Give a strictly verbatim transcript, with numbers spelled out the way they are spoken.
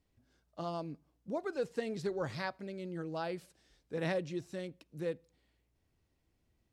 Um, what were the things that were happening in your life that had you think that